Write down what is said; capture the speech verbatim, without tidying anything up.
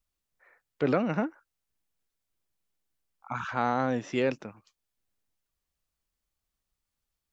Perdón, ajá. Ajá, es cierto.